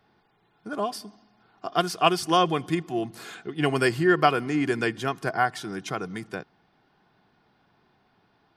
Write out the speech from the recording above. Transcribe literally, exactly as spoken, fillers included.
Isn't that awesome? I just, I just love when people, you know, when they hear about a need and they jump to action, they try to meet that.